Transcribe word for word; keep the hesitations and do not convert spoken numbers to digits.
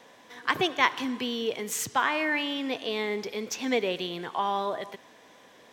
I think that can be inspiring and intimidating all at the